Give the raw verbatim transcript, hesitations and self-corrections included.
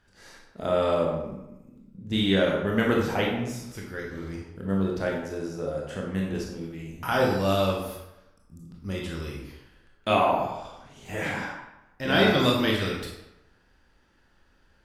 Uh, the uh, Remember the Titans. It's a great movie. Remember the Titans is a tremendous movie. I love Major League. Oh, yeah. And yeah. I even love Major League.